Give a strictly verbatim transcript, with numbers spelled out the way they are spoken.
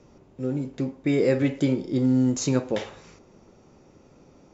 no need to pay everything in singapore